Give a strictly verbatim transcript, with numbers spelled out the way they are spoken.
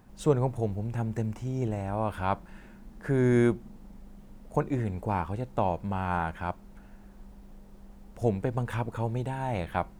ส่วนของผมผมทำเต็มที่แล้วอะครับคือคนอื่นกว่าเขาจะตอบมาครับผมไปบังคับเขาไม่ได้ครับ